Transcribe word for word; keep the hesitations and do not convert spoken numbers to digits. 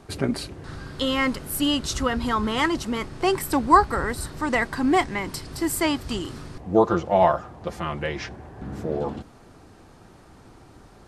And C H two M Hail Management thanks the workers for their commitment to safety. Workers are the foundation for